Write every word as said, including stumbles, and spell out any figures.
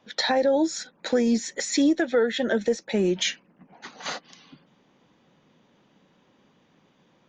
For titles, please see the version of this page.